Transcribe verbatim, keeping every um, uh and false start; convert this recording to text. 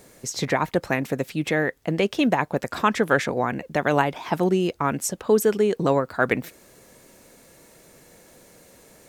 to draft a plan for the future, and they came back with a controversial one that relied heavily on supposedly lower carbon fuels.